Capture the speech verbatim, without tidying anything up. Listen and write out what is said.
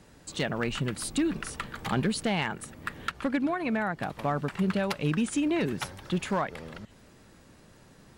generation of students understands. For Good Morning America, Barbara Pinto, A B C News, Detroit.